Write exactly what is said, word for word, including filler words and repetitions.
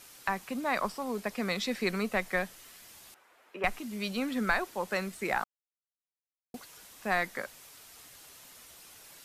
A keď ma aj oslovujú také menšie firmy, tak ja keď vidím, že majú potenciál, tak